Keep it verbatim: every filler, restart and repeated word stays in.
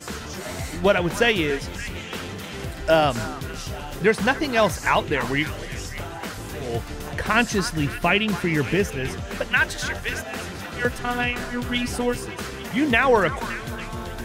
what I would say is, um, there's nothing else out there where you're consciously fighting for your business, but not just your business, your time, your resources. You now are equipped